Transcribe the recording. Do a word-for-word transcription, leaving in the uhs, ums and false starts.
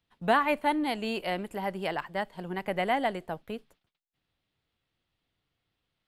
باعثا لمثل هذه الأحداث؟ هل هناك دلالة للتوقيت؟